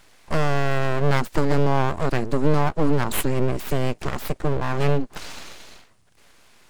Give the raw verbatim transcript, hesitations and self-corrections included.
nastavljamo redovno u našoj emisiji Klasiku, molim.